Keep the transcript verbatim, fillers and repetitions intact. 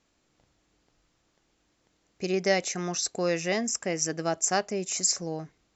передача мужское женское за двадцатое число